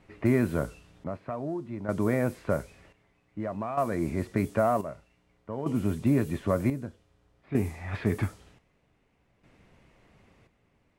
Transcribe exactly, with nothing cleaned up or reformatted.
certeza na saúde e na doença e amá-la e respeitá-la todos os dias de sua vida? Sim, aceito.